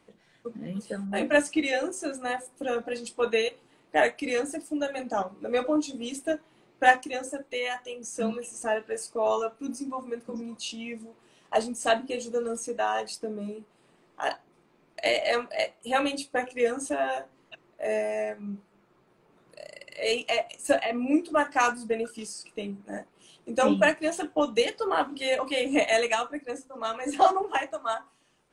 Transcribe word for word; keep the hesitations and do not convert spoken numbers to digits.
Então... Aí para as crianças, né, para a gente poder... Cara, criança é fundamental. Do meu ponto de vista, para a criança ter a atenção necessária para a escola, para o desenvolvimento cognitivo, a gente sabe que ajuda na ansiedade também. É, é, é, realmente, para a criança, é, é, é, é muito marcado os benefícios que tem, né? Então, para a criança poder tomar, porque, ok, é legal para a criança tomar, mas ela não vai tomar